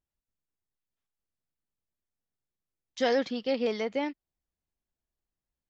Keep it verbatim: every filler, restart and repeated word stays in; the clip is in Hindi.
चलो ठीक है, खेल लेते हैं।